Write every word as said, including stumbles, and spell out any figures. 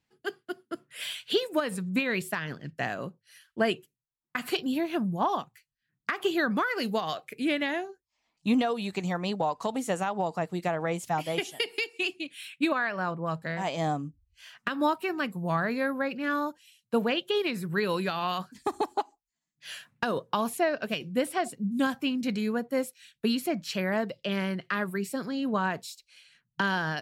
He was very silent, though. Like, I couldn't hear him walk. I could hear Marley walk, you know? You know you can hear me walk. Colby says I walk like we got a raised foundation. You are a loud walker. I am. I'm walking like Wario right now. The weight gain is real, y'all. Oh, also, okay, this has nothing to do with this, but you said Cherub, and I recently watched uh,